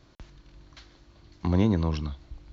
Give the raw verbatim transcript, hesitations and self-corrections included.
мне не нужно